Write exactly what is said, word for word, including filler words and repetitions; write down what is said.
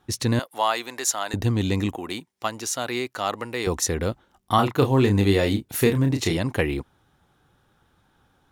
യിസ്റ്റിന് വായുവിന്റെ സാന്നിധ്യമില്ലെങ്കിൽക്കൂടി പഞ്ചസാരയെ carbon dye oxide, alcohol എന്നിവയായി ferment ചെയ്യാൻ കഴിയും.